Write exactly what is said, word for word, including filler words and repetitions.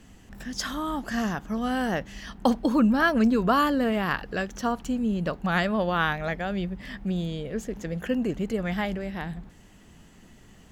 ก็ชอบค่ะ เพราะว่าอบอุ่นมากเหมือนอยู่บ้านเลยอะ แล้วชอบที่มีดอกไม้มาวาง แล้วก็มี มี รู้สึกจะเป็นเครื่องดื่มที่เตรียมไว้ให้ด้วยค่ะ